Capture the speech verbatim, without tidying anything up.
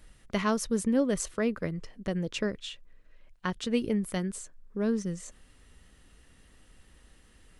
The house was no less fragrant than the church. After the incense, roses.